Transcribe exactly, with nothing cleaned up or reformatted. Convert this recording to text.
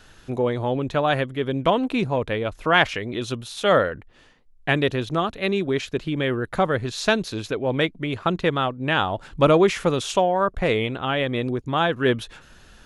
Going home until I have given Don Quixote a thrashing is absurd, and it is not any wish that he may recover his senses that will make me hunt him out now, but a wish for the sore pain I am in with my ribs.